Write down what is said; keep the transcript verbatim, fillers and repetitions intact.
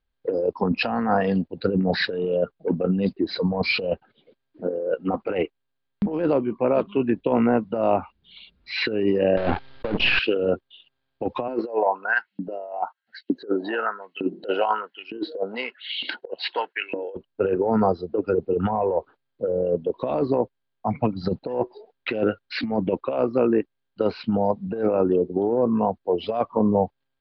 končana in potrebno se je obrniti samo še naprej. Povedal bi pa rad tudi to, ne, da se je pač pokazalo, ne, da specializirano državno tožilstvo ni odstopilo od pregona, zato ker je premalo dokazov, ampak zato, ker smo dokazali, da smo delali odgovorno po zakonu